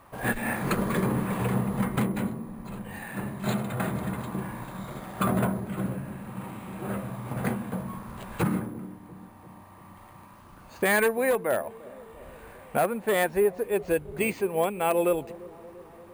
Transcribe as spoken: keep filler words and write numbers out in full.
Standard wheelbarrow. Nothing fancy. It's, it's a decent one, not a little